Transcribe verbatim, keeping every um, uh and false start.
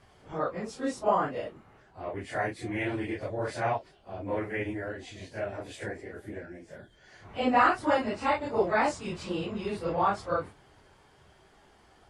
Departments responded. Uh, we tried to manually get the horse out, uh, motivating her, and she just doesn't have the strength to get her feet underneath her. And that's when the technical rescue team used the Wattsburg